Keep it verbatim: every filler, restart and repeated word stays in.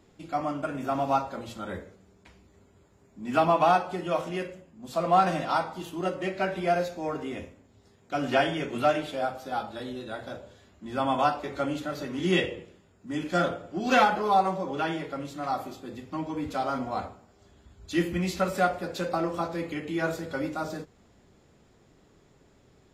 कम अंदर निजामाबाद कमिश्नरेट, निजामाबाद के जो अखिलियत मुसलमान हैं, आपकी सूरत देखकर टीआरएस को वोट दिए। कल जाइए, गुजारिश है आपसे, आप जाइए, जाकर निजामाबाद के कमिश्नर से मिलिए, मिलकर पूरे ऑटो वालों को बुलाइए कमिश्नर ऑफिस पे, जितनों को भी चालान हुआ है। चीफ मिनिस्टर से आपके अच्छे ताल्लुकात है, केटीआर से, कविता से,